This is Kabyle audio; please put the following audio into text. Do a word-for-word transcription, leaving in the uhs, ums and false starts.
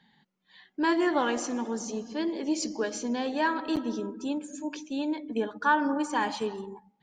Ma d iḍrisen ɣezzifen, d iseggasen aya ideg ntin tfuktin di lqern wis ɛecrin.